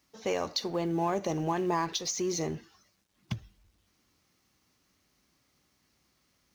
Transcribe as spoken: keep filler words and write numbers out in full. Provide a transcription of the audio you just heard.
failed to win more than one match a season.